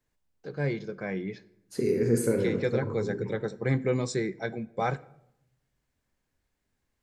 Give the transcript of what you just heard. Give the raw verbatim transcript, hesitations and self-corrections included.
Toca ir, toca ir. Sí, es extraño, ¿Qué, qué otra cosa? ¿Qué otra cosa? Por ejemplo, no sé, algún parque.